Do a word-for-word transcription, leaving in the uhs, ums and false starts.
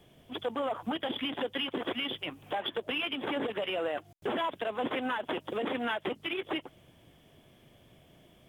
Что было, мы-то шли все тридцать с лишним, так что приедем все загорелые. Завтра в восемнадцать, восемнадцать тридцать